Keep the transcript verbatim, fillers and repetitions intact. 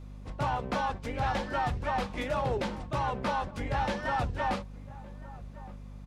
Bum bum, get out, rock, rock, get on. Bum bum, get out, rock, rock.